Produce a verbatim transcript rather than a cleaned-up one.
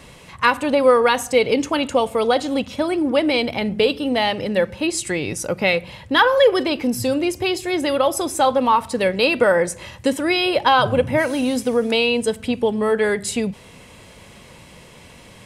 after they were arrested in twenty twelve for allegedly killing women and baking them in their pastries, okay? Not only would they consume these pastries, they would also sell them off to their neighbors. The three uh, would apparently use the remains of people murdered to